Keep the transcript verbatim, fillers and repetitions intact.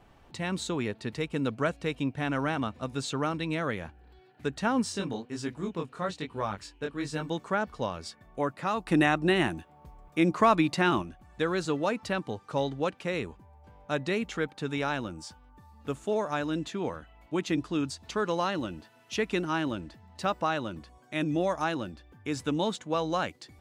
Tamsuya to take in the breathtaking panorama of the surrounding area. The town's symbol is a group of karstic rocks that resemble crab claws, or Khao Kanab Nan. In Krabi town, there is a white temple called Wat Keu. A day trip to the islands. The four-island tour, which includes Turtle Island, Chicken Island, Tup Island, and Moore Island, is the most well-liked.